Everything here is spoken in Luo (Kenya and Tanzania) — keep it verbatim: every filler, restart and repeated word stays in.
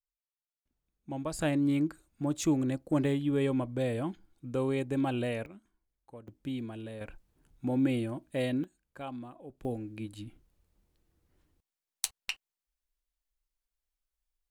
Mombasa en nying mochung' ne kuonde yueyo mabeyo, dho wedhe maler kod pi maler, momiyo en kama opong' gi ji.